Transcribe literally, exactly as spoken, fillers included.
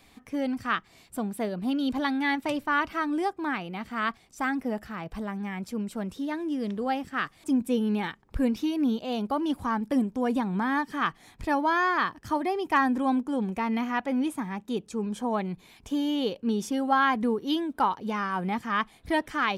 ขึ้นค่ะส่งเสริมให้มีพลังงานไฟฟ้าทางเลือกใหม่นะคะสร้างเครือข่ายพลังงานชุมชนที่ยั่งยืนด้วยค่ะจริงๆเนี่ยพื้นที่นี้เองก็มีความตื่นตัวอย่างมากค่ะเพราะว่าเขาได้มีการรวมกลุ่มกันนะคะเป็นวิสาหกิจชุมชนที่มีชื่อว่า Doing เกาะยาวนะคะเครือข่าย